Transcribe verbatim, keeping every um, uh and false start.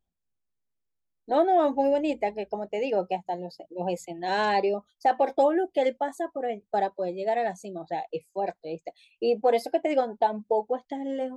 No, no, muy bonita, que como te digo, que hasta los, los escenarios, o sea, por todo lo que él pasa por el- para poder llegar a la cima, o sea, es fuerte, ¿viste? Y por eso que te digo, tampoco estás lejos